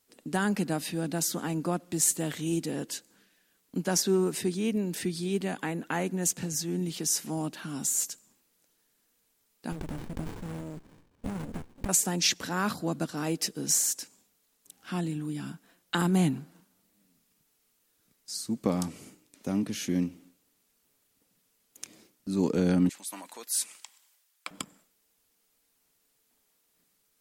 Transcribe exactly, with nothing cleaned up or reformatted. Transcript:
danke dafür, dass du ein Gott bist, der redet und dass du für jeden, für jede ein eigenes persönliches Wort hast. Danke dafür, dass dein Sprachrohr bereit ist. Halleluja. Amen. Super, Dankeschön. So, ähm, ich muss noch mal kurz...